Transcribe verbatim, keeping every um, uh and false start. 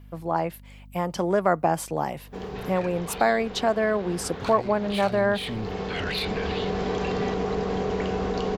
of life and to live our best life. And we inspire each other, we support one another.